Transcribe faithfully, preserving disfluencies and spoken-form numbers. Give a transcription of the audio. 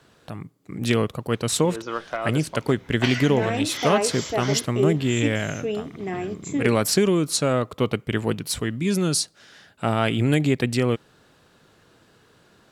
там делают какой-то софт, они в такой привилегированной ситуации, потому что многие там, релоцируются, кто-то переводит свой бизнес, и многие это делают